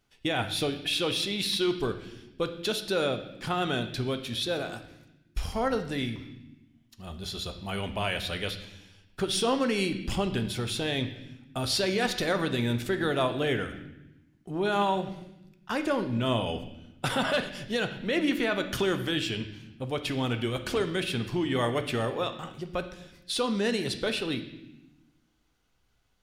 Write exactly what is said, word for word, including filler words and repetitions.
Yeah, so so she's super. But just a comment to what you said, uh, part of the, well, this is a, my own bias, I guess, because so many pundits are saying, uh, say yes to everything and figure it out later. Well, I don't know. You know, maybe if you have a clear vision of what you want to do, a clear mission of who you are, what you are, well, but so many, especially